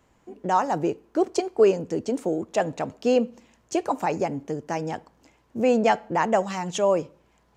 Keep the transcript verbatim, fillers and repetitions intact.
đó là việc cướp chính quyền từ chính phủ Trần Trọng Kim, chứ không phải giành từ tay Nhật. Vì Nhật đã đầu hàng rồi.